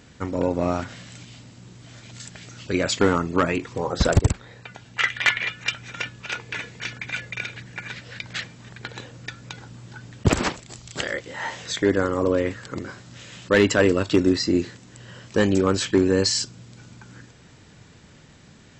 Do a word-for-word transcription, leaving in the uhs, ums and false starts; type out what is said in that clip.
and blah blah blah. But you gotta turn it on right. Hold on a second. Alright, screw it down all the way. I'm righty tighty, lefty loosey. Then you unscrew this.